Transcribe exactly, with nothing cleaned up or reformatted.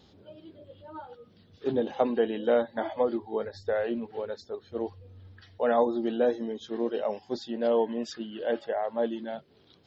إن الحمد لله نحمده ونستعينه ونستغفره ونعوذ بالله من شرور أنفسنا ومن سيئات أعمالنا